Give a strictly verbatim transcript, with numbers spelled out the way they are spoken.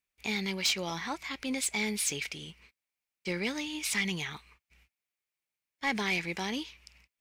And I wish you all health, happiness, and safety. Dear Really signing out. Bye-bye, everybody.